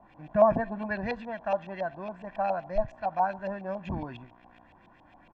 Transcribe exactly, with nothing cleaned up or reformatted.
Então, havendo o número regimental de vereadores, declaro aberto o trabalho da reunião de hoje.